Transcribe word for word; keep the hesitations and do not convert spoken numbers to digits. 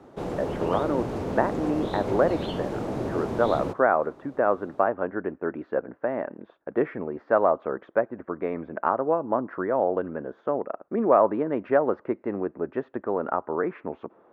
at Toronto's Matinee Athletic Center for a sellout crowd of two thousand five hundred thirty-seven fans. Additionally, sellouts are expected for games in Ottawa, Montreal, and Minnesota. Meanwhile, the N H L has kicked in with logistical and operational support